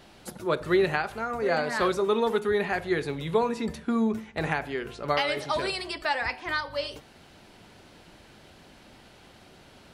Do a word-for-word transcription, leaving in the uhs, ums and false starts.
What, three and a half now? Three yeah, so it's a little over three and a half years, and you've only seen two and a half years of our and relationship. And it's only gonna get better. I cannot wait